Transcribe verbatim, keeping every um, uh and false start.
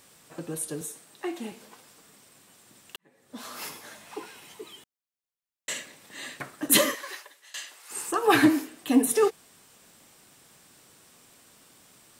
the blisters. Okay. Someone can still